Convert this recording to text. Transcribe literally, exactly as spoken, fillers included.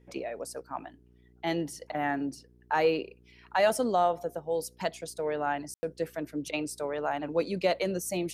idea was so common. And and I I also love that the whole Petra storyline is so different from Jane's storyline, and what you get in the same